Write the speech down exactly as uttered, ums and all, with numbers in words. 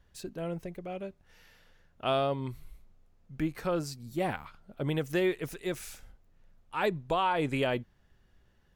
sit down and think about it. Um, because, yeah. I mean, if they, if, if I buy the idea